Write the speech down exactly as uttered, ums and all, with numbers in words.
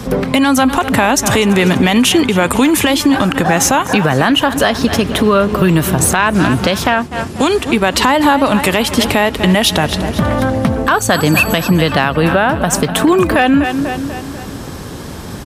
In unserem Podcast reden wir mit Menschen über Grünflächen und Gewässer, über Landschaftsarchitektur, grüne Fassaden und Dächer und über Teilhabe und Gerechtigkeit in der Stadt. Außerdem sprechen wir darüber, was wir tun können,